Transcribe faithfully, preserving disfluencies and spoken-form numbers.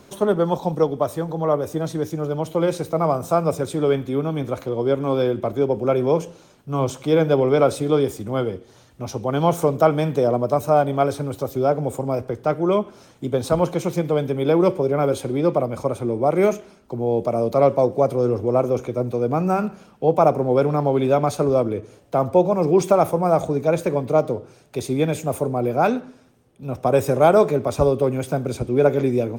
Móstoles vemos con preocupación cómo las vecinas y vecinos de Móstoles están avanzando hacia el siglo veintiuno, mientras que el gobierno del Partido Popular y Vox nos quieren devolver al siglo diecinueve. Nos oponemos frontalmente a la matanza de animales en nuestra ciudad como forma de espectáculo y pensamos que esos ciento veinte mil euros podrían haber servido para mejoras en los barrios, como para dotar al Pau cuatro de los volardos que tanto demandan o para promover una movilidad más saludable. Tampoco nos gusta la forma de adjudicar este contrato, que si bien es una forma legal, nos parece raro que el pasado otoño esta empresa tuviera que lidiar